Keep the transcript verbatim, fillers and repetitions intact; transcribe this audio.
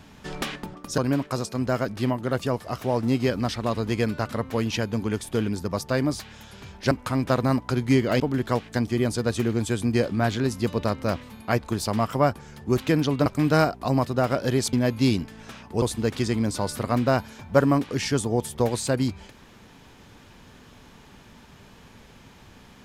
Сонымен Қазақстандағы демографиялық ахуал неге нашарлады деген тақырып бойынша дөңгелек үстелімізді бастаймыз. Жан қаңтарынан қыркүйек ай публикалық конференцияда сөйлеген сөзінде мәжіліс депутаты Айткүл Самақова өткен жылдың ақында Алматыдағы ресмине дейін осында кезеңмен салыстырғанда бір мың үш жүз отыз тоғыз сәби